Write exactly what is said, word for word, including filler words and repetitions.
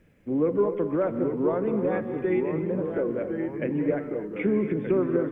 liberal progressive running that state in Minnesota, and you got true conservatives